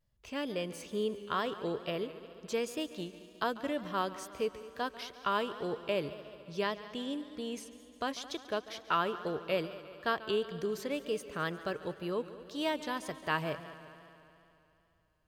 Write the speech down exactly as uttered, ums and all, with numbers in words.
थ्य लेंसहीन आई O L, जैसे कि अग्रभाग स्थित कक्ष आई ओ एल या तीन पीस पश्चकक्ष आई ओ एल, का एक दूसरे के स्थान पर उपयोग किया जा सकता है।